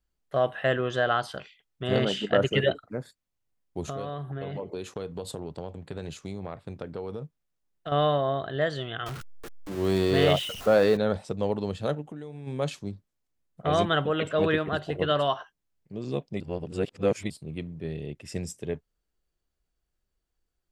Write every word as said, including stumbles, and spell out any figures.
طب حلو زي العسل. كده نجيب ماشي بقى ادي شويه كده. الفراخ وشويه اه بصل ماشي. برضه، ايه شويه بصل وطماطم كده نشويهم، عارف انت الجو ده. اه اه لازم يا عم. وعشان ماشي. بقى ايه نعمل حسابنا برضه مش هناكل كل يوم مشوي، اه عايزين ما انا بقول نجيب لك شويه اول يوم اكل كده الفطار. راح. بالظبط، نجيب طب زي كده وشويس، نجيب كيسين ستريب